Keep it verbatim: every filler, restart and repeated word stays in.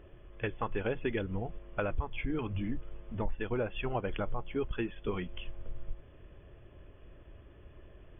Elle s'intéresse également à la peinture du dans ses relations avec la peinture préhistorique.